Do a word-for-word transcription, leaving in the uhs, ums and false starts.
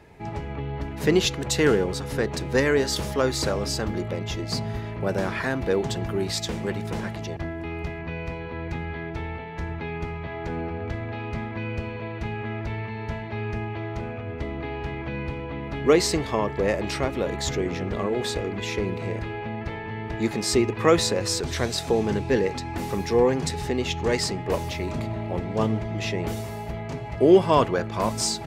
Finished materials are fed to various flow cell assembly benches where they are hand built and greased and ready for packaging. Racing hardware and traveller extrusion are also machined here. You can see the process of transforming a billet from drawing to finished racing block cheek on one machine. All hardware parts